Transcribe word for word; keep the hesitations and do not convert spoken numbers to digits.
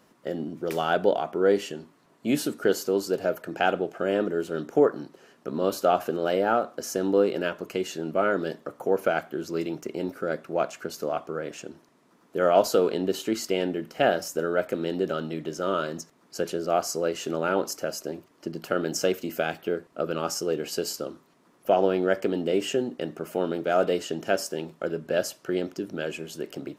and reliable operation. Use of crystals that have compatible parameters are important, but most often layout, assembly, and application environment are core factors leading to incorrect watch crystal operation. There are also industry standard tests that are recommended on new designs, such as oscillation allowance testing, to determine safety factor of an oscillator system. Following recommendation and performing validation testing are the best preemptive measures that can be